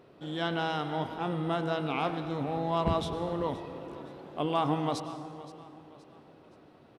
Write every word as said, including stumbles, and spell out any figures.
نبينا محمدًا عبده ورسوله. اللهم